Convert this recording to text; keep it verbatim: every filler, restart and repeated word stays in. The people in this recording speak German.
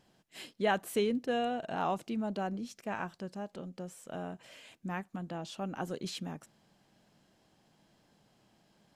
Jahrzehnte, äh, auf die man da nicht geachtet hat. Und das äh, merkt man da schon. Also ich merke